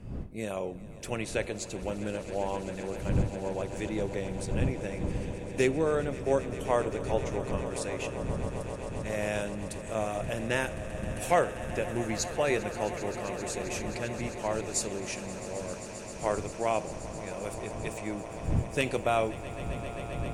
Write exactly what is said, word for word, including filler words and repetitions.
you know, twenty seconds to one minute long, and they were kind of more like video games than anything, they were an important part of the cultural conversation. And uh, and that part that movies play in the cultural conversation can be part of the solution or part of the problem. You know, if, if, if you think about